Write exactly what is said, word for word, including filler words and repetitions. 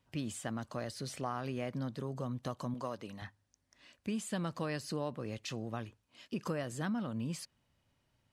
pisama koja su slali jedno drugom tokom godina, pisama koja su oboje čuvali i koja zamalo nisu